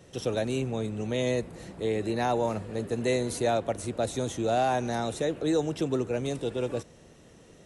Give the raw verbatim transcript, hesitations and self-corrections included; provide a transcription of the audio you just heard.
Estos organismos, Innumet, eh, DINAGUA, bueno, la Intendencia, participación ciudadana, o sea, ha habido mucho involucramiento de todo lo que hace.